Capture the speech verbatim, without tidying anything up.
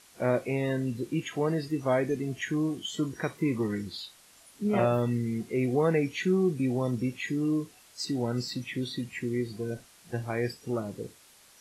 uh, and each one is divided in two subcategories. Yeah. Um, A one, A two, B one, B two, C one, C two. C two is the, the highest level.